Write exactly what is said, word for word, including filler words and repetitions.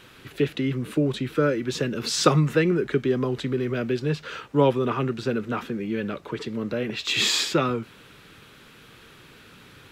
fifty, even forty, thirty percent of something that could be a multi-million pound business, rather than one hundred percent of nothing that you end up quitting one day. And it's just so